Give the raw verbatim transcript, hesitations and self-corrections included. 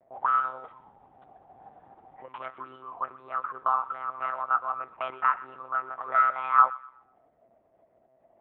กูเมามึงเนี่ยกูยิงคนเดียวคือบอกแล้วไงว่าแบบว่ามันเป็นแบบนี้มึงมันมาตั้งนานแล้ว